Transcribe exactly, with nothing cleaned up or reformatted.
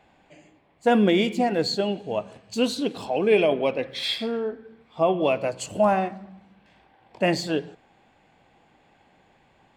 在每一天的生活，只是考虑了我的吃和我的穿，但是